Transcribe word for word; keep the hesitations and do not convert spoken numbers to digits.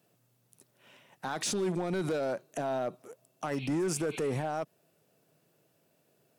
Actually, one of the uh, ideas that they have